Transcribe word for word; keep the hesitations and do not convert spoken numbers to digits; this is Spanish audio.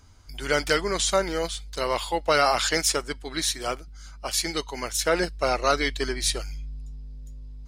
Durante algunos años trabajó para agencias de publicidad haciendo comerciales para radio y televisión.